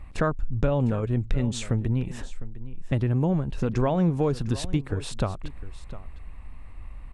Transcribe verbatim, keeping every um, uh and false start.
Sharp bell note impinged from beneath, and in a moment the drawling voice of the speaker stopped.